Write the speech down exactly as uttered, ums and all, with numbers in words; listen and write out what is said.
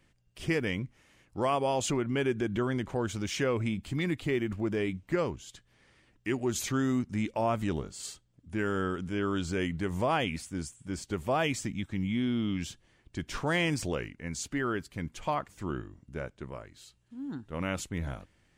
kidding. Rob also admitted that during the course of the show, he communicated with a ghost. It was through the Ovilus. There, there is a device, this this device that you can use to translate, and spirits can talk through that device. Hmm. Don't ask me how.